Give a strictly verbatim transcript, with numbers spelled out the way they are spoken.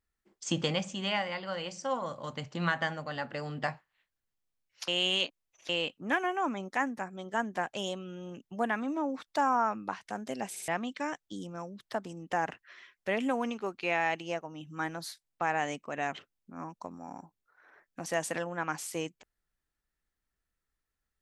Si tenés idea de algo de eso o o te estoy matando con la pregunta. Eh, eh, no, no, no, me encanta, me encanta. Em, bueno, a mí me gusta bastante la cerámica y me gusta pintar, pero es lo único que haría con mis manos para decorar, ¿no? Como, no sé, hacer alguna maceta.